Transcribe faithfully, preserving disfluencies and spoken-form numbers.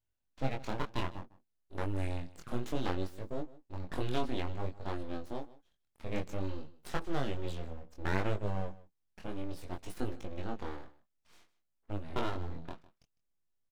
내가 반갑더라고. 너네 권총 많이 쓰고 검정색 양복 입고 다니면서 되게 좀 차분한 이미지로 마르고 그런 이미지가 비슷한 느낌이긴 하다. 그러네. 아,